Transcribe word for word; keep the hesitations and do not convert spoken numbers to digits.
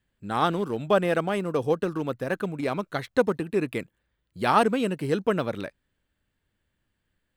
நானும் ரொம்ப நேரமா என்னோட ஹோட்டல் ரூம திறக்க முடியாம கஷ்டப்பட்டுகிட்டு இருக்கேன், யாருமே எனக்கு ஹெல்ப் பண்ண வரல.